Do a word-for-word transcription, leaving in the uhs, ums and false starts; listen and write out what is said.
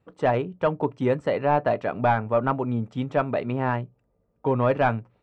cháy trong cuộc chiến xảy ra tại Trảng Bàng vào năm một nghìn chín trăm bảy mươi hai. Cô nói rằng